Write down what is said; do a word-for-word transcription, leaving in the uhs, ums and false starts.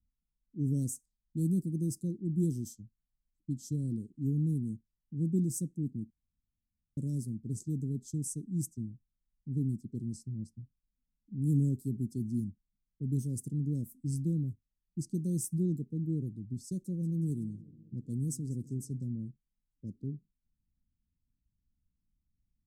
У вас я некогда искал убежище. Печали и уныние. Вы были сопутники. Разум преследовать чился истину. Вы мне теперь несносны. Не мог я быть один. Побежал стремглав из дома и, скидаясь долго по городу, без всякого намерения, наконец возвратился домой. Потом